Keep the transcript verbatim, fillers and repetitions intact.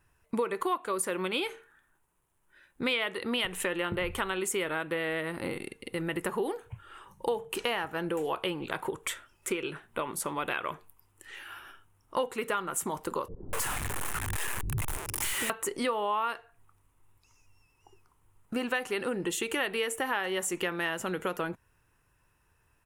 både kakaoceremoni med medföljande kanaliserad eh, meditation och även då änglakort till de som var där då. Och lite annat smått och gott. Att jag vill verkligen undersöka det. Dels det här, Jessica, med, som du pratade om,